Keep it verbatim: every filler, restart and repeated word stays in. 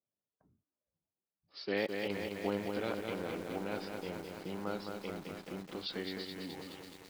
Se encuentra en algunas enzimas en distintos seres vivos.